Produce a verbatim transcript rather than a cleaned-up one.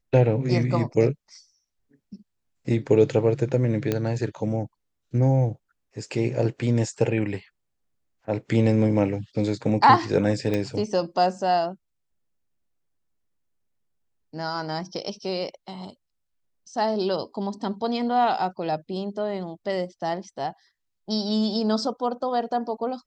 Claro, Y es y, y como que, por, y por otra parte también empiezan a decir como, no, es que Alpine es terrible, Alpine es muy malo. Entonces como que ah, empiezan a decir eso. sí, son pasados. No, no, es que, es que, eh, ¿sabes? Lo, como están poniendo a, a Colapinto en un pedestal, está. Y, y, y no soporto ver tampoco los